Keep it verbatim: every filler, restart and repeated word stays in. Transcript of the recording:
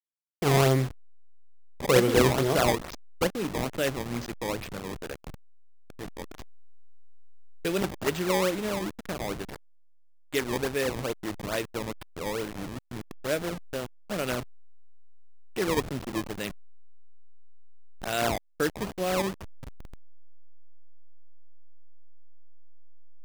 Um, so was there anything else? Definitely Bonsai for music collection a little bit. But when it's digital, you know, you kind of just get rid of it and like your drive so much storage and forever. So, I don't know. Get rid of some to do the thing. Uh, purchase-wise,